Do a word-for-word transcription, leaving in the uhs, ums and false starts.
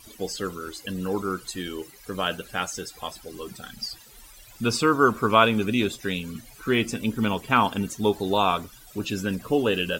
multiple servers in order to provide the fastest possible load times. The server providing the video stream creates an incremental count in its local log, which is then collated at